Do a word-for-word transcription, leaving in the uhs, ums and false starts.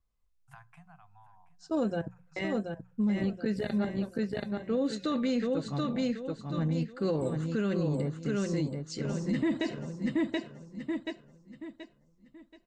そうだね。まあ、肉じゃが、肉じゃが、ローストビーフとかも、ローストビーフとかも、まあ、肉を袋に入れて、袋に入れて、スイッチをね。